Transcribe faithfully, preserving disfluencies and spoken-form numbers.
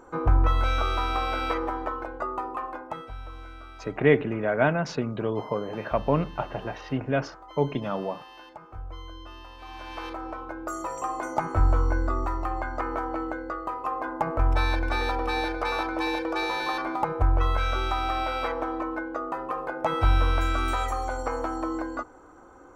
Se cree que el hiragana se introdujo desde Japón hasta las islas Okinawa.